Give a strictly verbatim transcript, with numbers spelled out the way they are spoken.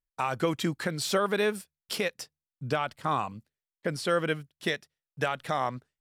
uh, go to conservative kit dot com, conservative kit dot com,